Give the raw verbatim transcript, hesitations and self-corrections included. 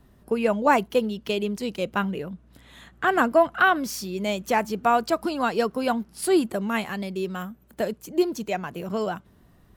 规样我会建议加啉水加放凉。啊，若讲暗时呢，食一包足快活药，规样水就莫安尼啉啊，就啉一点嘛就好啊。